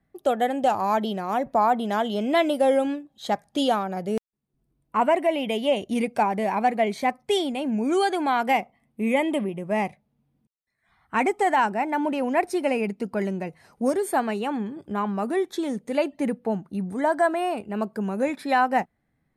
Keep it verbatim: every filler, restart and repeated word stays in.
தொடர்ந்து ஆடினால் பாடினால் என்ன நிகழும்? சக்தியானது அவர்களிடையே இருக்காது. அவர்கள் சக்தியினை முழுவதுமாக இழந்து விடுவர். அடுத்ததாக நம்முடைய உணர்ச்சிகளை எடுத்துக்கொள்ளுங்கள். ஒரு சமயம் நாம் மகிழ்ச்சியில் திளைத்திருப்போம். இவ்வுலகமே நமக்கு மகிழ்ச்சியாக